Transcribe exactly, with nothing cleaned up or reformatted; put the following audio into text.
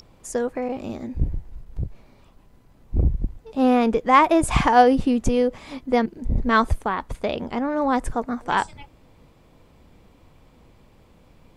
over and and that is how you do the mouth flap thing. I don't know why it's called mouth flap.